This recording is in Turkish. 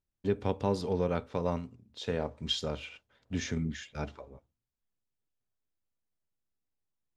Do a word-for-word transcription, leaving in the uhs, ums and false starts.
Böyle papaz olarak falan şey yapmışlar, düşünmüşler falan.